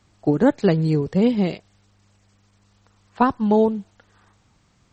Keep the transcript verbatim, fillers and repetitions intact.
của rất là nhiều thế hệ. Pháp môn